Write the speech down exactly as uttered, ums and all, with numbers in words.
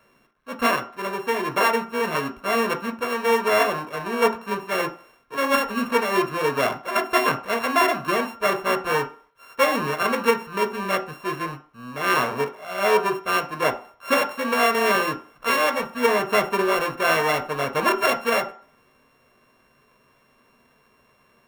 good time. You know what I'm saying? Your body's doing, how you're playing. If you're playing really well and, and you look at you and say, you know what, he's going to age really well. That's fine. I'm not against Bryce Harper staying here. I'm against making that decision now with all this time to go. Chuck's in down early. I have a feeling Chuck's going to want his guy around for life. So what's that, Chuck?